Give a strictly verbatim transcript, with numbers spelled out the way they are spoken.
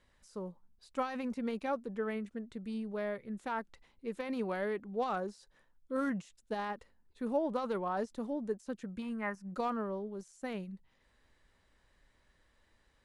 So, striving to make out the derangement to be where, in fact, if anywhere, it was, urged that, to hold otherwise, to hold that such a being as Goneril was sane.